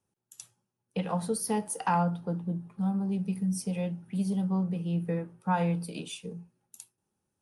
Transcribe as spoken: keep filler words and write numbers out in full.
It also sets out what would normally be considered reasonable behavior prior to issue.